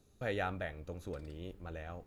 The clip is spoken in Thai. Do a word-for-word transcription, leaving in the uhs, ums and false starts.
พยายามแบ่งตรงส่วนนี้มาแล้ว